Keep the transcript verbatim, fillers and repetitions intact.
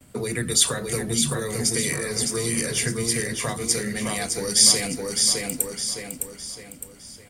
Later described the wheat growing state as really a tributary province of Minneapolis, Saint Louis, Saint Louis, Saint Louis, Saint Louis.